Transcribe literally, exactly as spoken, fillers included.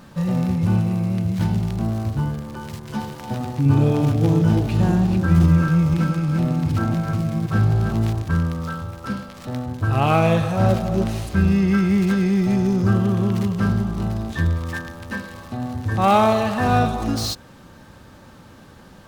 No one can be. I have the fields, I have the